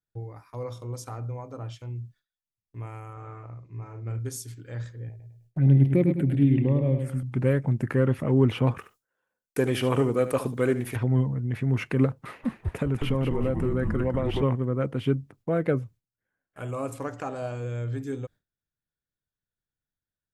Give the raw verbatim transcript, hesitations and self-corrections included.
واحاول اخلصها على قد ما اقدر عشان ما ما ما البسش في الاخر يعني. انا جبتها بالتدريج، اللي هو انا في البدايه كنت كارف اول شهر، تاني شهر بدات اخد بالي ان في حمو... ان في مشكله. تالت شهر بدات اذاكر، رابع شهر بدات اشد، وهكذا. اللي هو اتفرجت على فيديو اللي